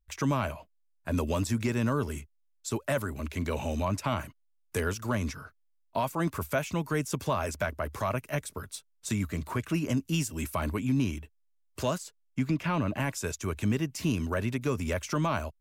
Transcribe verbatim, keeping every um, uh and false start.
extra mile, and the ones who get in early so everyone can go home on time. There's Grainger, offering professional-grade supplies backed by product experts so you can quickly and easily find what you need. Plus, you can count on access to a committed team ready to go the extra mile